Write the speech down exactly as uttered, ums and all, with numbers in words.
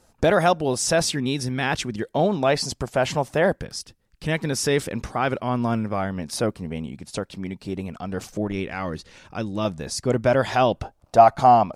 BetterHelp will assess your needs and match you with your own licensed professional therapist. Connect in a safe and private online environment. So convenient. You can start communicating in under forty-eight hours. I love this. Go to better help dot com